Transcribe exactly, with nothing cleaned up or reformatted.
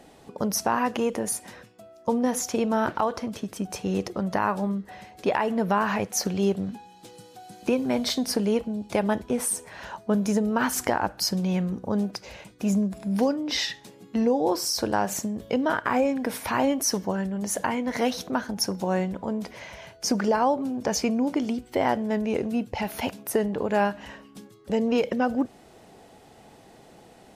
Und zwar geht es um das Thema Authentizität und darum, die eigene Wahrheit zu leben. Den Menschen zu leben, der man ist, und diese Maske abzunehmen und diesen Wunsch loszulassen, immer allen gefallen zu wollen und es allen recht machen zu wollen und zu glauben, dass wir nur geliebt werden, wenn wir irgendwie perfekt sind oder wenn wir immer gut